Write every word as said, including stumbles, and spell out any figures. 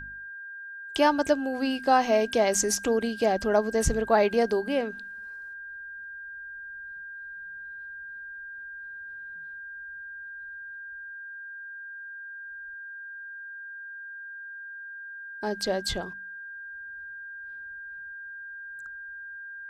क्या मतलब मूवी का है, क्या ऐसे स्टोरी क्या है, थोड़ा बहुत ऐसे मेरे को आइडिया दोगे? अच्छा अच्छा।